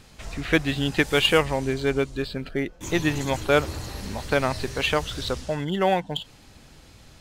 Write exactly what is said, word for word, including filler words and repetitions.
Si vous faites des unités pas chères, genre des zélotes, des sentries et des immortels, immortels hein, c'est pas cher parce que ça prend mille ans à construire.